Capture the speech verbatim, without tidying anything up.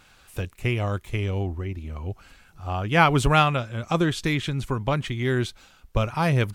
at K R K O Radio. Uh, yeah, I was around uh, other stations for a bunch of years, but I have